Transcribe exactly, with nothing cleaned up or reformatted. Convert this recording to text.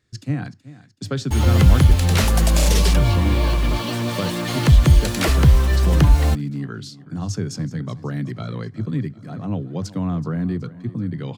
can't, especially if there's not a market for it. But definitely exploring the Nevers. And I'll say the same thing about brandy, by the way. People need to, I don't know what's going on with brandy, but people need to go